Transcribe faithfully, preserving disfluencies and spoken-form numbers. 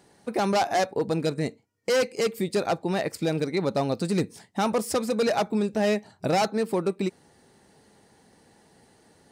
Camera app open करते हैं, एक एक फीचर आपको मैं एक्सप्लेन करके बताऊंगा। तो चलिए यहाँ पर सबसे पहले आपको मिलता है रात में फोटो क्लिक